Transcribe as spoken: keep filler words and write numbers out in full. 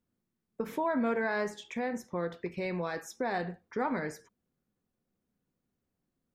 Before motorized transport became widespread, drummers